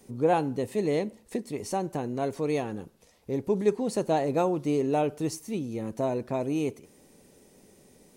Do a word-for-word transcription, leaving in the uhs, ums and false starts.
Grand Defilé fit-Triq Sant'Anna l-Furjana. Il-pubbliku seta' igawdi l-artistrija tal-karrijiet